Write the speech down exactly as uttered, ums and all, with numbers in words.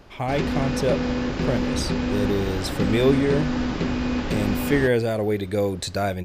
high concept premise that is familiar and figures out a way to go to dive into